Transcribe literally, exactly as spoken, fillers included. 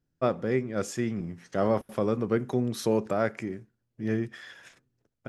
bem assim, ficava falando bem com um sotaque. E aí,